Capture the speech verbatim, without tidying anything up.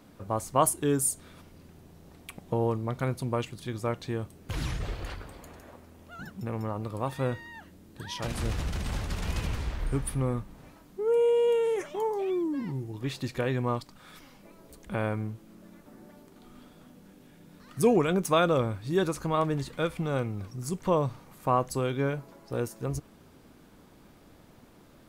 was was ist. Und man kann jetzt zum Beispiel, wie gesagt, hier nehmen wir mal eine andere Waffe. Die Scheiße. Hüpfen. Richtig geil gemacht. Ähm. So, dann geht's weiter. Hier, das kann man ein wenig öffnen. Super Fahrzeuge. Das heißt, ganz